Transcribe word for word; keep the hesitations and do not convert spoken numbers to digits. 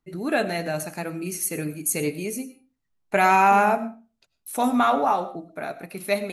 levedura, né, da Saccharomyces cerevisiae, para formar o álcool, para que fermente